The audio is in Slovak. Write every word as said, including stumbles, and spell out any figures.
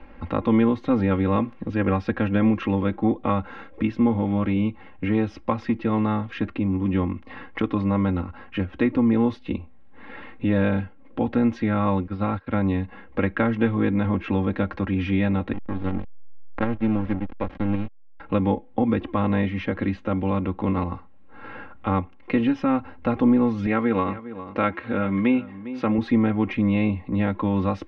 A táto milosť sa zjavila, zjavila sa každému človeku a písmo hovorí, že je spasiteľná všetkým ľuďom. Čo to znamená? Že v tejto milosti je potenciál k záchrane pre každého jedného človeka, ktorý žije na tejto zemi. Každý môže byť spasený, lebo obeť Pána Ježiša Krista bola dokonalá. A keďže sa táto milosť zjavila, tak my sa musíme voči nej nejako zaspať.